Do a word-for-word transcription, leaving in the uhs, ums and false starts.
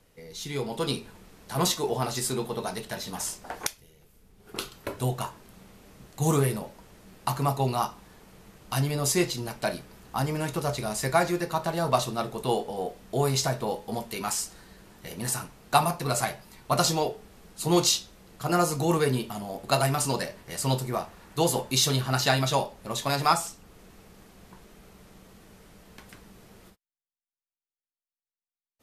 資料をもとに楽しくお話しすることができたりします。どうかゴールウェイの悪魔校がアニメの聖地になったり、アニメの人たちが世界中で語り合う場所になることを応援したいと思っています。えー、皆さん頑張ってください。私もそのうち必ずゴールウェイにあの伺いますので、えー、その時はどうぞ一緒に話し合いましょう。よろしくお願いします。